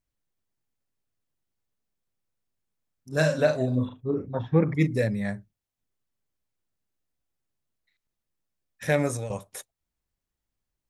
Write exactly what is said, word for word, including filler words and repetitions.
لا لا، ومشهور مشهور جدا يعني. خامس غلط.